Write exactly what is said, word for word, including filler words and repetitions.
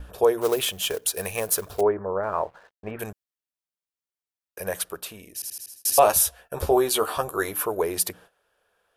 employee relationships, enhance employee morale, and even and expertise. Plus, employees are hungry for ways to